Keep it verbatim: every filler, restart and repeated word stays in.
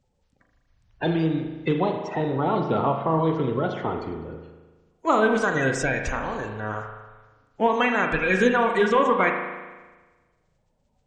I mean, it went ten rounds, though. How far away from the restaurant do you live? Well, it was on the other side of town, and, uh... Well, it might not have been. It was, in, it was over by...